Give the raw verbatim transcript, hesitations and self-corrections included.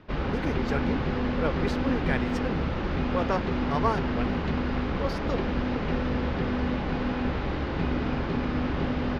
निकै जटिल र विस्मयकारी छन्। म त अबाक बने। कस्तो